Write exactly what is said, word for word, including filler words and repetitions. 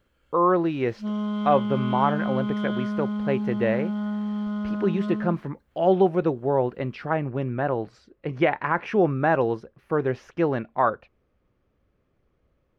earliest of the modern Olympics that we still play today, people used to come from all over the world and try and win medals. And yeah, actual medals for their skill in art.